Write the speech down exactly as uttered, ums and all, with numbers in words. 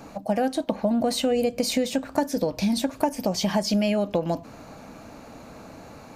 これはちょっと本腰を入れて就職活動、転職活動し始めようと思って